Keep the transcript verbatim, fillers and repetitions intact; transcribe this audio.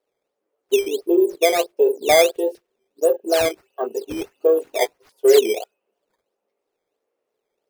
It includes one of the largest wetlands on the east coast of Australia.